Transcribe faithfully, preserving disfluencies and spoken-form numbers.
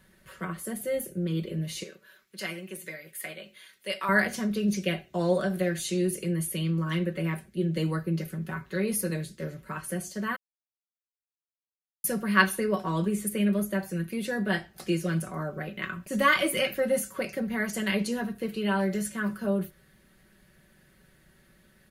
processes made in the shoe, which I think is very exciting. They are attempting to get all of their shoes in the same line, but they have, you know, they work in different factories. So there's, there's a process to that. So perhaps they will all be sustainable steps in the future, but these ones are right now. So that is it for this quick comparison. I do have a fifty dollar discount code.